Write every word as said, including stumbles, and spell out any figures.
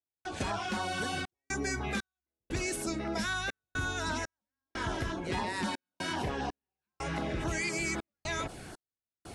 Peace of mind. Yeah.